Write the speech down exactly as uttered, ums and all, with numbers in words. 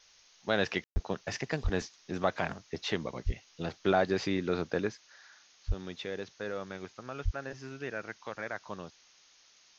Bueno, es que Cancún, es que Cancún es, es bacano, es chimba, ¿para qué? Las playas y los hoteles son muy chéveres, pero me gustan más los planes esos de ir a recorrer, a conocer.